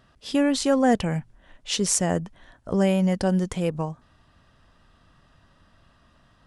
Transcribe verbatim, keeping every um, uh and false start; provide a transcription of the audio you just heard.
"Here's your letter," she said, laying it on the table.